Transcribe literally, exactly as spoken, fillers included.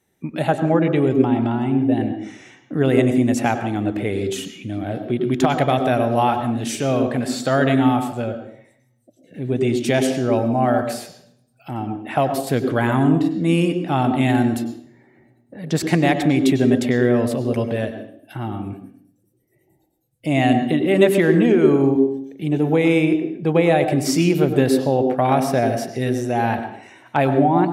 It has more to do with my mind than really anything that's happening on the page. You know, we, we talk about that a lot in the show, kind of starting off the with these gestural marks um, helps to ground me um, and just connect me to the materials a little bit. Um, and, and if you're new, you know, the way, the way I conceive of this whole process is that I want